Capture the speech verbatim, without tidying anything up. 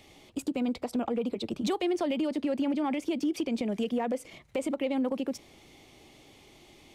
इसकी payment customer already कर चुकी थी। जो पेमेंट्स ऑलरेडी हो चुकी होती है, मुझे उन ऑर्डर्स की अजीब सी टेंशन होती है कि यार बस पैसे पकड़े हुए उन लोगों के कुछ